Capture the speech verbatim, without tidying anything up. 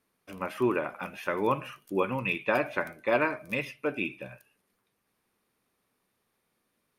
Es mesura en segons o en unitats encara més petites.